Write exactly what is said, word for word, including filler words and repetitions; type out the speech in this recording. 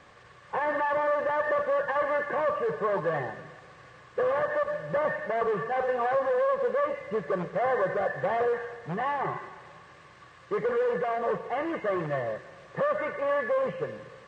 And not only that, but their agriculture program. They have the best. Well, there's nothing all in the world today to compare with that valley now. You can raise almost anything there. Perfect irrigation.